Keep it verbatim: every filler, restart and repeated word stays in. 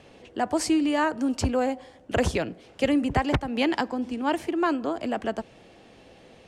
la posibilidad de un Chiloé región. Quiero invitarles también a continuar firmando en la plataforma